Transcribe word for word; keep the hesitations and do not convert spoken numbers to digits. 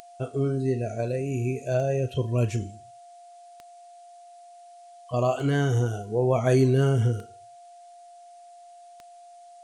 فأنزل عليه آية الرجم، قرأناها ووعيناها